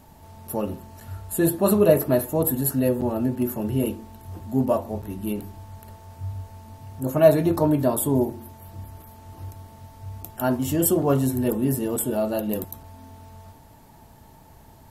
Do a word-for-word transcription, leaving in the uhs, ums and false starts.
falling. So it's possible that it might fall to this level and maybe from here go back up again. The for now it's already coming down, so and you should also watch this level. This is also another level.